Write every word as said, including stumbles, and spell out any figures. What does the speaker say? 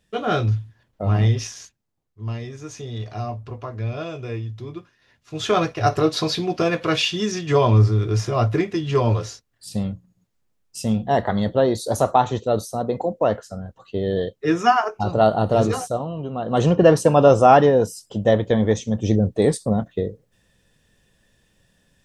funcionando. Aham. Mas, mas assim, a propaganda e tudo funciona. que A tradução simultânea para X idiomas, eh, sei lá, trinta idiomas. Sim, sim. É, caminha para isso. Essa parte de tradução é bem complexa, né? Porque a, Exato, tra a exato. tradução, de uma... imagino que deve ser uma das áreas que deve ter um investimento gigantesco, né? Porque